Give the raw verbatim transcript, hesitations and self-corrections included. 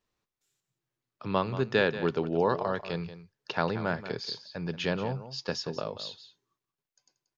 Among the dead were the war archon Callimachus and the general Stesilaus.